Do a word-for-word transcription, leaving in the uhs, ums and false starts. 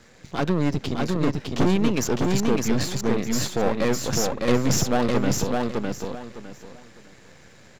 I don't really think caning. I don't really think caning is a caning is used when it's for every every small every small little matter.